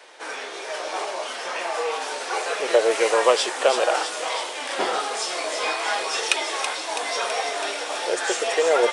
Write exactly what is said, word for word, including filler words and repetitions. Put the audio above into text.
Ilagay ko baba si camera. Este pequeño